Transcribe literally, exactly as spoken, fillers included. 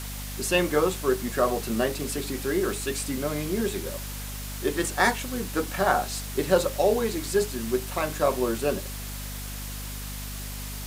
The same goes for if you travel to nineteen sixty-three or sixty million years ago. If it's actually the past, it has always existed with time travelers in it.